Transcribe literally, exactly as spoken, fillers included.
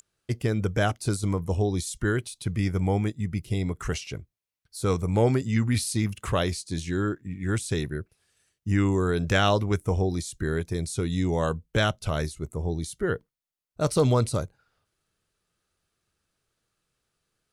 taken the baptism of the Holy Spirit to be the moment you became a Christian. So the moment you received Christ as your, your Savior, you were endowed with the Holy Spirit, and so you are baptized with the Holy Spirit. That's on one side.